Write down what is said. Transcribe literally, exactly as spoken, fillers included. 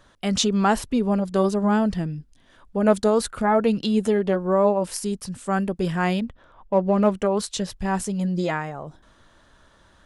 and she must be one of those around him, one of those crowding either the row of seats in front or behind, or one of those just passing in the aisle.